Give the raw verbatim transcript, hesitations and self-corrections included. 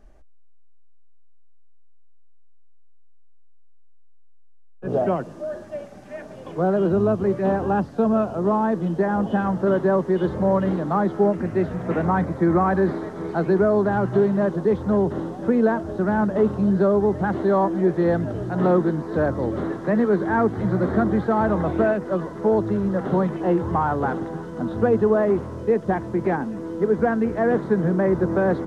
Let's start. Well, it was a lovely day. Last summer arrived in downtown Philadelphia this morning. A nice warm conditions for the ninety-two riders as they rolled out doing their traditional three laps around Aikens Oval, past the Art Museum and Logan's Circle. Then it was out into the countryside on the first of fourteen point eight mile laps. And straight away, the attacks began. It was Randy Eriksson who made the first